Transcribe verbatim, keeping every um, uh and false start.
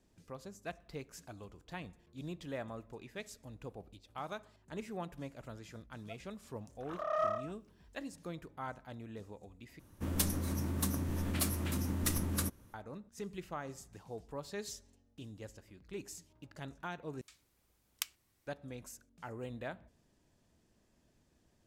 a process that takes a lot of time. You need to layer multiple effects on top of each other, and if you want to make a transition animation from old to new, that is going to add a new level of difficulty. Add-on simplifies the whole process in just a few clicks. It can add all the that makes a render